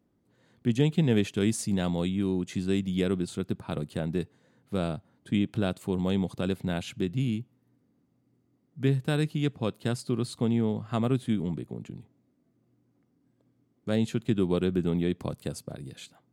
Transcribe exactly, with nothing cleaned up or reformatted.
به جای اینکه نوشته‌های سینمایی و چیزهای دیگر رو به صورت پراکنده و توی پلتفرم‌های مختلف نشر بدی، بهتره که یه پادکست درست کنی و همه رو توی اون بگنجونی. و این شد که دوباره به دنیای پادکست برگشتم.